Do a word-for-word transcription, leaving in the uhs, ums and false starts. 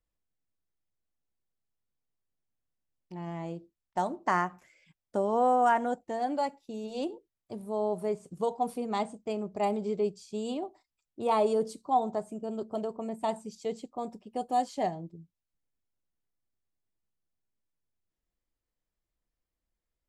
Ai, então tá. Tô anotando aqui, vou ver, se- vou confirmar se tem no Prime direitinho, e aí eu te conto, assim, quando, quando eu começar a assistir, eu te conto o que que eu tô achando.